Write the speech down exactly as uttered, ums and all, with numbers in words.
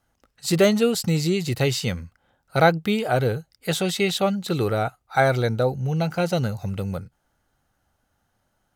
जिदाइनजौ स्निजि जिथाइसिम, राग्बी आरो एस'सिएशन जोलुरा आयारलेन्डाव मुंदांखा जानो हमदोंमोन।